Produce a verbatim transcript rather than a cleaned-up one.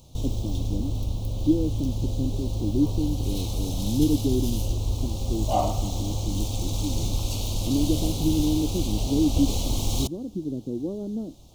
example, here are some potential solutions or, or mitigating factors that can help in this issue. And then get back to being in the prison. It's very beautiful. There's a lot of people that go, well, I'm not